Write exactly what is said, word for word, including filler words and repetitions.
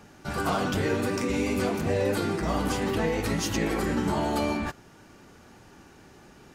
Until the King of Heaven comes to take his children home.